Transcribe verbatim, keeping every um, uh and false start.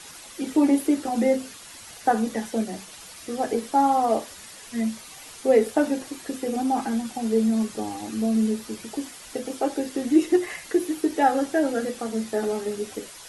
il faut laisser tomber sa vie personnelle. Tu vois, et ça, ouais, ouais ça je trouve que c'est vraiment un inconvénient dans, dans le métier. Du coup, c'est pour ça que je te dis que si c'était à refaire, je n'allais pas refaire la vérité.